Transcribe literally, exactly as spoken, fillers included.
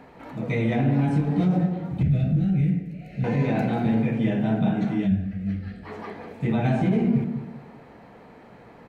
Oke, yang masih utuh dibantu ya. Jadi nggak nambah kegiatan panitia. Terima kasih.